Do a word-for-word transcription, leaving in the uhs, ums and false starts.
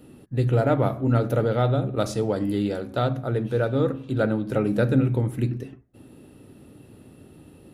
Declarava una altra vegada la seva lleialtat a l'emperador i la neutralitat en el conflicte.